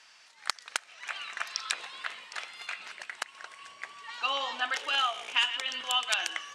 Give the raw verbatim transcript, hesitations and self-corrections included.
Goal number twelve, Catherine Walrun.